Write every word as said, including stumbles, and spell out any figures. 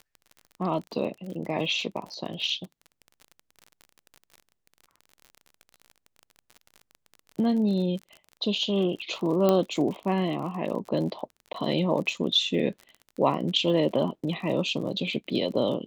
啊，对，应该是吧，算是。那你就是除了煮饭呀，还有跟同朋友出去玩之类的，你还有什么就是别的